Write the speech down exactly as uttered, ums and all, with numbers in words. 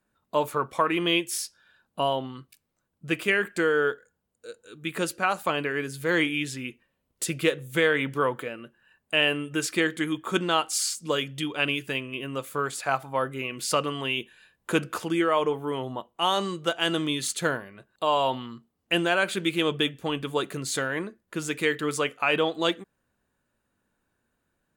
of her party mates. Um, the character, because Pathfinder, it is very easy to get very broken. And this character who could not like do anything in the first half of our game suddenly could clear out a room on the enemy's turn. Um, and that actually became a big point of like concern, because the character was like, I don't like